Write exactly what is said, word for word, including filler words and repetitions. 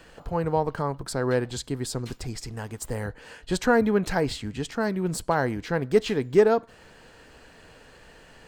The point of all the comic books I read, it just give you some of the tasty nuggets there. Just trying to entice you, just trying to inspire you, trying to get you to get up